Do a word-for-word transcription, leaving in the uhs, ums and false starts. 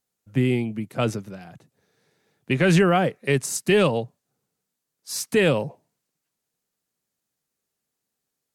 being because of that. Because you're right. It's still, still